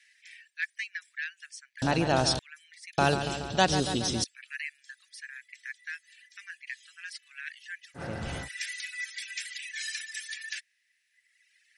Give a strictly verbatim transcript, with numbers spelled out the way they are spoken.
L'acte inaugural del centenari de l'Escola Municipal d'Arts i Oficis. Parlarem de com serà aquest acte amb el director de l'escola, Joan Jordi.